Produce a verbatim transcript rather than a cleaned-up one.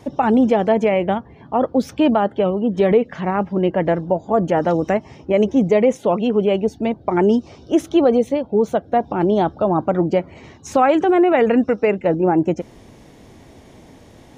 तो पानी ज़्यादा जाएगा और उसके बाद क्या होगी, जड़ें ख़राब होने का डर बहुत ज़्यादा होता है, यानी कि जड़ें सौगी हो जाएगी उसमें पानी, इसकी वजह से हो सकता है पानी आपका वहाँ पर रुक जाए। सॉइल तो मैंने वेल ड्रेन प्रिपेयर कर दी मान के चलिए।